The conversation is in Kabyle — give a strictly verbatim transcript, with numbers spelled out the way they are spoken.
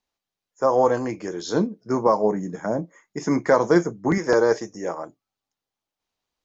Taɣuri igerrzen d ubaɣur yelhan i temkarḍit n wid ara t-id-yaɣen.